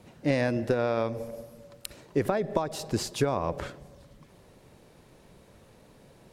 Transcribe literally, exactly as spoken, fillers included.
And uh, if I botch this job,